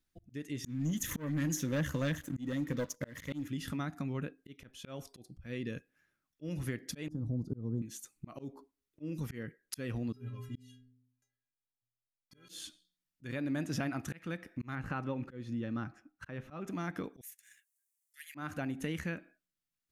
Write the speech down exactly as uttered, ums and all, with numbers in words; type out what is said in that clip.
Dit is niet voor mensen weggelegd die denken dat er geen verlies gemaakt kan worden. Ik heb zelf tot op heden ongeveer tweeëntwintighonderd euro winst, maar ook ongeveer tweehonderd euro verlies. Dus de rendementen zijn aantrekkelijk, maar het gaat wel om keuze die jij maakt. Ga je fouten maken of je maag daar niet tegen?